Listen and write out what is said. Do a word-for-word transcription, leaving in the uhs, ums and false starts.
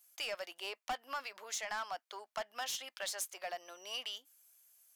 ಅವರಿಗೆ ಪದ್ಮವಿಭೂಷಣ ಮತ್ತು ಪದ್ಮಶ್ರೀ ಪ್ರಶಸ್ತಿಗಳನ್ನು ನೀಡಿ